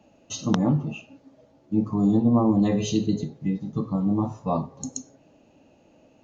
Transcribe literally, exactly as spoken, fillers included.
Instrumentos? Incluindo uma mulher vestida de preto tocando uma flauta.